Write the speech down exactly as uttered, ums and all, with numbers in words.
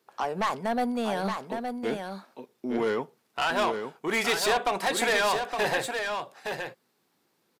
얼마 안 남았네요. 얼마 안 남았네요. 어, 네? 어, 왜요? 아, 형, 왜요? 우리 이제 아, 지하방 탈출해요. 지하방 탈출해요.